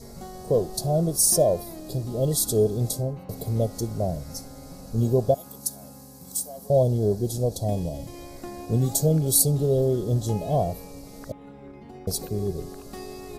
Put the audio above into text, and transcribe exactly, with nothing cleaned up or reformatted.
Quote, time itself can be understood in terms of connected lines. When you go back in time, you travel on your original timeline. When you turn your singularity engine off, is created.